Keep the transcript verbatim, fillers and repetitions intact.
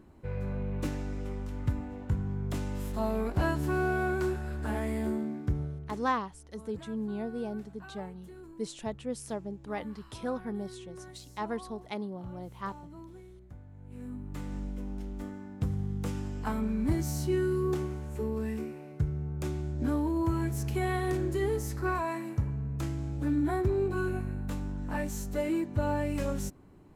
Forever I am. At last, as they drew near the end of the journey, this treacherous servant threatened to kill her mistress if she ever told anyone what had happened. I miss you the way no words can describe. Remember, I stayed by your side.